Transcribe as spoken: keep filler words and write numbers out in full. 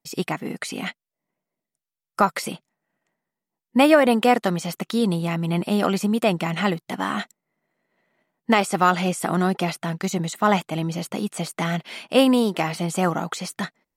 ikävyyksiä. Kaksi. Ne, joiden kertomisesta kiinni jääminen ei olisi mitenkään hälyttävää. Näissä valheissa on oikeastaan kysymys valehtelemisesta itsestään, ei niinkään sen seurauksista,